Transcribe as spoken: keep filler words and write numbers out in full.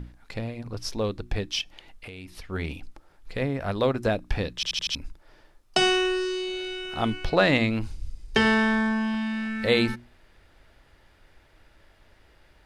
Okay, let's load the pitch A three. Okay, I loaded that pitch. I'm playing A